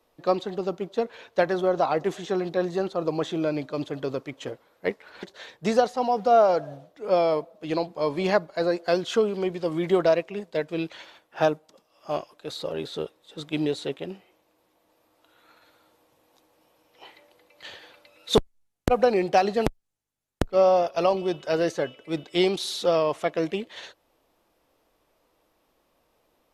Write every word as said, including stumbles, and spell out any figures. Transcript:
comes into the picture. That is where the artificial intelligence or the machine learning comes into the picture, right? These are some of the, uh, you know, uh, we have, as I, I'll show you maybe the video directly that will help. Uh, okay, sorry, so just give me a second. So we have done intelligent uh, along with, as I said, with AIIMS uh, faculty.